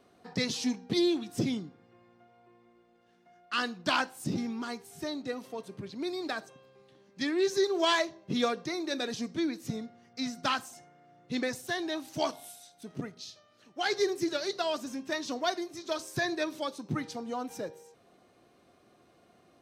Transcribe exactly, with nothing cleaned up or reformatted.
they should be with him, and that he might send them forth to preach. Meaning that the reason why he ordained them that they should be with him is that he may send them forth to preach. Why didn't he, if that was his intention, why didn't he just send them forth to preach from the onset?